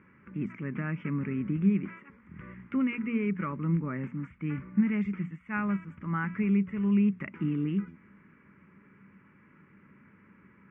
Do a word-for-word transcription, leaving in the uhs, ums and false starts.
Izgleda hemoroidi i gljivice. Tu negde je i problem gojaznosti. Rešite se salasa, stomaka ili celulita ili